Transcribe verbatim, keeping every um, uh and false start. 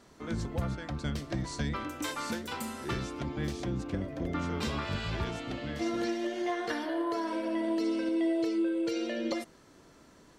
It's Washington, D C It's the nation's capital. It's the nation's